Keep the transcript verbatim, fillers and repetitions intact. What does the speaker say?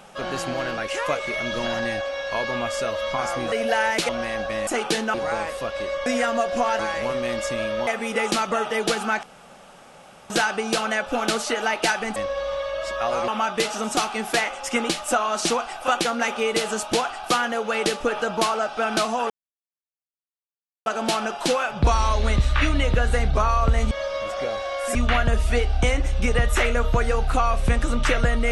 Up this morning like fuck it, I'm going in all by myself, constantly like one man band, taping up, right. Fuck it. See, I'm a part of one man team. One Every day's my birthday, where's my I be on that porno shit like I've been all my bitches, I'm talking fat, skinny, tall, short. Fuck them like it is a sport. Find a way to put the ball up on the hole like I'm on the court ballin'. You niggas ain't ballin'. Let's go. You wanna fit in, get a tailor for your coffin, cause I'm killing it.